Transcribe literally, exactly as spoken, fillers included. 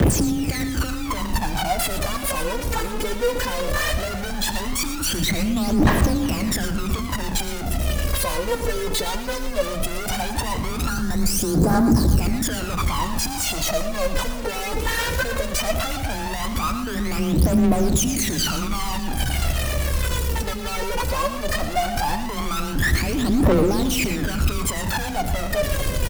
清单公共场合附加者根據要求為換取支持草案中減就已經拒絕。房屋部長溫明宇喺國會發問時話感謝綠黨支持草案通過，佢並且批評兩黨聯盟並冇支持草案。另外，綠黨以及兩黨聯盟喺坎培拉全國記者俱樂部嘅